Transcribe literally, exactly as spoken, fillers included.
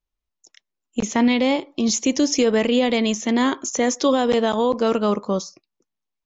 Izan ere, instituzio berriaren izena zehaztu gabe dago gaur-gaurkoz.